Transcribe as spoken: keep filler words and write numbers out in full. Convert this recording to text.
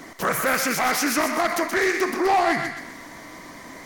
Professor Ashes are about to be deployed!